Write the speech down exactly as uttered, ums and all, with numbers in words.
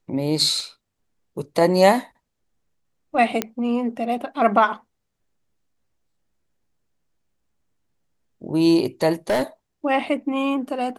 ماشي. والتانية؟ واحد اتنين تلاتة أربعة. والتالتة؟ واحد اتنين تلاتة